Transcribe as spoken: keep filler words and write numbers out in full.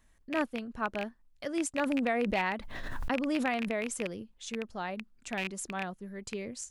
"Nothing, Papa. At least nothing very bad. I believe I am very silly," she replied, trying to smile through her tears.